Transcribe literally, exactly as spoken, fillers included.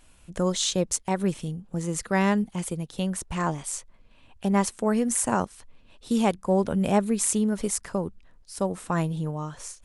those ships everything was as grand as in a king's palace. And as for himself, he had gold on every seam of his coat, so fine he was.